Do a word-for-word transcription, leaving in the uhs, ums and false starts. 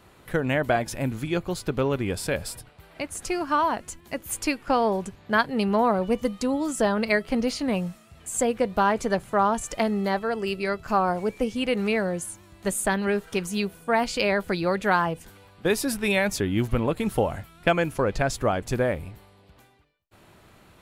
curtain airbags, and vehicle stability assist. It's too hot. It's too cold. Not anymore with the dual zone air conditioning. Say goodbye to the frost and never leave your car with the heated mirrors. The sunroof gives you fresh air for your drive. This is the answer you've been looking for. Come in for a test drive today.